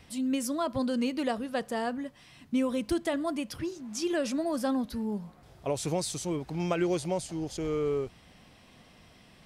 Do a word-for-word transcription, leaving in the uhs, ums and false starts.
Une maison abandonnée de la rue Vatable, mais aurait totalement détruit dix logements aux alentours. Alors souvent, ce sont malheureusement sur ce...